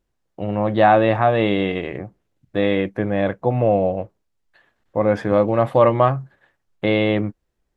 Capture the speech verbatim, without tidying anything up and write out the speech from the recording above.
uno ya deja de, de tener como, por decirlo de alguna forma,